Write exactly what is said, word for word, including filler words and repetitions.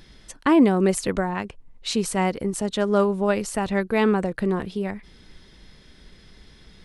"I know, Mister Bragg," she said in such a low voice that her grandmother could not hear.